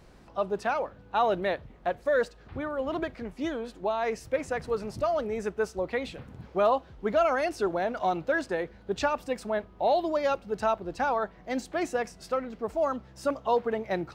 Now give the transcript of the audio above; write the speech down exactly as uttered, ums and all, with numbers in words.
of the tower. I'll admit, at first, we were a little bit confused why SpaceX was installing these at this location. Well, we got our answer when, on Thursday, the chopsticks went all the way up to the top of the tower and SpaceX started to perform some opening and